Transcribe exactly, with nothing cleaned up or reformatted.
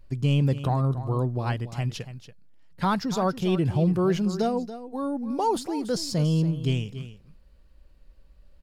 the game that garnered worldwide attention. Contra's arcade and home versions, though, were mostly the same game.